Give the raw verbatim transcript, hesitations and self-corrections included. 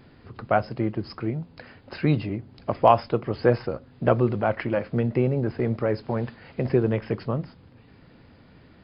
for capacity to screen. three G, a faster processor, double the battery life, maintaining the same price point in say the next six months.